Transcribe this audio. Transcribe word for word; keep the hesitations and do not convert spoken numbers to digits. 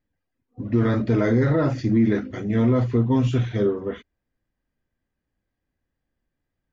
Durante la Guerra Civil Española fue consejero regional